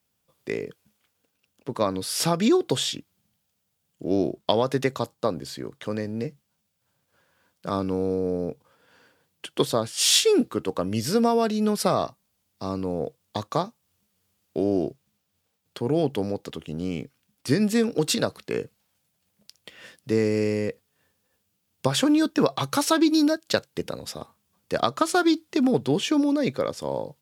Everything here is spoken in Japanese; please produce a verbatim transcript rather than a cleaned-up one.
で、僕あのサビ落としを慌てて買ったんですよ、去年ね。あのー、ちょっとさ、シンクとか水回りのさ、あの赤を取ろうと思った時に全然落ちなくて、で場所によっては赤サビになっちゃってたのさ。で赤サビってもうどうしようもないからさ、